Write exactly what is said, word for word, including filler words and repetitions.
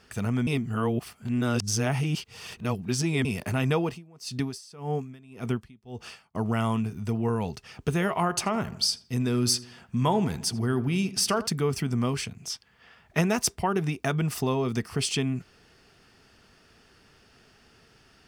that I'm a Merolf and uh, Zahi, no, Zahi, and I know what he wants to do with so many other people around the world. But there are times in those moments where we start to go through the motions, and that's part of the ebb and flow of the Christian